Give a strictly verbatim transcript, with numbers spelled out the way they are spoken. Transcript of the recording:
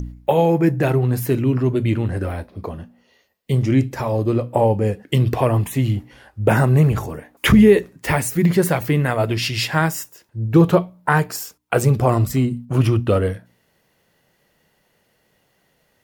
آب درون سلول رو به بیرون هدایت میکنه. اینجوری تعادل آب این پارامسی به هم نمیخوره. توی تصویری که صفحه نود و شش هست دو تا عکس از این پارامسی وجود داره.